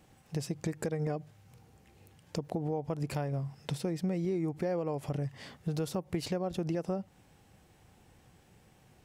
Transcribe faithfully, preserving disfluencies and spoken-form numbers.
जैसे क्लिक करेंगे आप तो आपको वो ऑफ़र दिखाएगा। दोस्तों इसमें ये यूपीआई वाला ऑफ़र है। दोस्तों पिछले बार जो दिया था